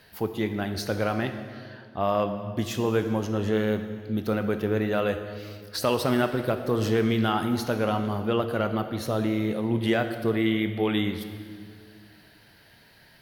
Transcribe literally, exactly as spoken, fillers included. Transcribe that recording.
fotiek na Instagrame a byť človek, možno, že mi to nebudete veriť, ale stalo sa mi napríklad to, že mi na Instagram veľakrát napísali ľudia, ktorí boli